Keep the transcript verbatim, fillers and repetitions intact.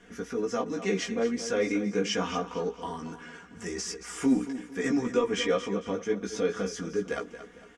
fulfill his obligation by reciting the shahakol on this food.